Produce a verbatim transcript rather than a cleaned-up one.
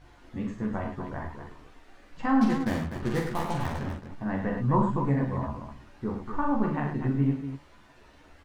makes their bite go backward. Challenge your friend to predict what will happen, and I bet most will get it wrong. You'll probably have to do the